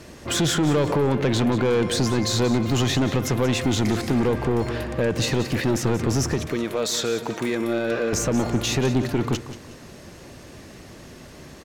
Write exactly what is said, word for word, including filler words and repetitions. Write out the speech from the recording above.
W przyszłym roku także mogę przyznać, że my dużo się napracowaliśmy, żeby w tym roku te środki finansowe pozyskać, ponieważ kupujemy samochód średni, który kosztuje